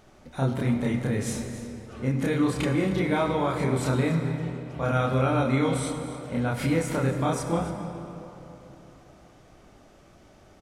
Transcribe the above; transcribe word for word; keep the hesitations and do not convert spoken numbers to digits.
Al treinta y tres. Entre los que habían llegado a Jerusalén para adorar a Dios en la fiesta de Pascua,